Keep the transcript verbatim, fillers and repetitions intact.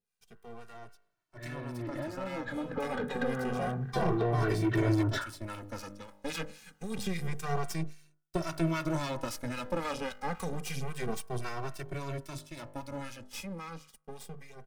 Ještě povedať, ak ho na to takto zareagovali, tak poviete, že mali si teraz vypočuť na ukazateľ. Takže učíš vytvárať si, a to je moja druhá otázka. Teda prvá, že ako učíš ľudí rozpoznávať tie príležitosti a po druhé, že či máš spôsoby,